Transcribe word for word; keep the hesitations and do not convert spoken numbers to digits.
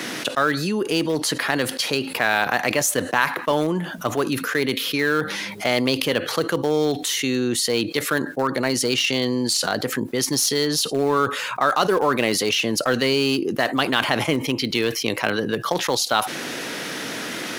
Are you able to kind of take, uh, I guess, the backbone of what you've created here and make it applicable to, say, different organizations, uh, different businesses, or are other organizations, are they that might not have anything to do with, you know, kind of the, the cultural stuff?